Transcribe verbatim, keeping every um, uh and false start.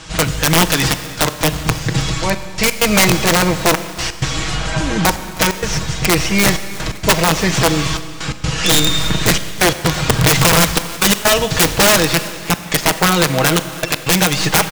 fuertemente diseñado. Pues sí, me he enterado por que sí es por francés el, el, el, es correcto. ¿Hay algo que pueda decir que está fuera de Morelos, que venga a visitar?